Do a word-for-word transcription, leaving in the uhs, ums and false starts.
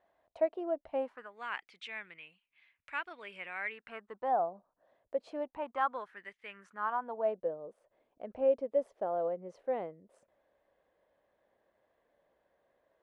Turkey would pay for the lot to Germany, probably had already paid the bill, but she would pay double for the things not on the way bills, and pay to this fellow and his friends.